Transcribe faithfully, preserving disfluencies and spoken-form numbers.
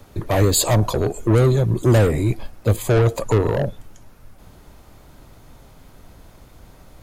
By his uncle William Leigh, the fourth Earl.